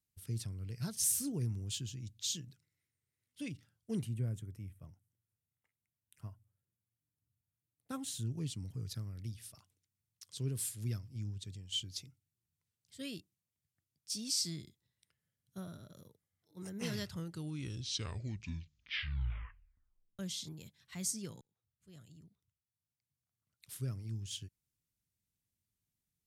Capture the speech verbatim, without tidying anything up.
非常的累，他思维模式是一致的，所以问题就在这个地方。好，当时为什么会有这样的立法，所谓的抚养义务这件事情？所以即使呃我们没有在同一个屋檐下，或者二十年，还是有抚养义务。抚养义务是